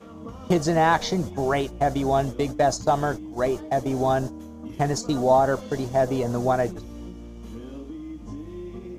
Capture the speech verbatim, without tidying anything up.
Kids in Action, great heavy one. Big Best Summer, great heavy one. Tennessee Water, pretty heavy. And the one I just